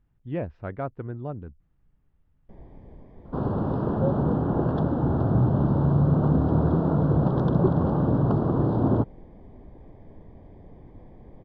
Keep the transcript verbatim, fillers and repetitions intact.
Yes, I got them in London.